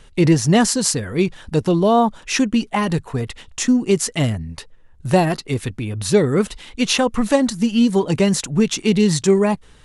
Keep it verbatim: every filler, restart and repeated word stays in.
It is necessary that the law should be adequate to its end, that, if it be observed, it shall prevent the evil against which it is directed.